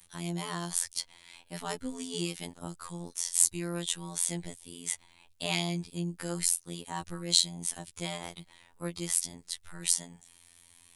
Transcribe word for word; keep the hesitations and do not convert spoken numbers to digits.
I am asked if I believe in occult spiritual sympathies and in ghostly apparitions of dead or distant persons.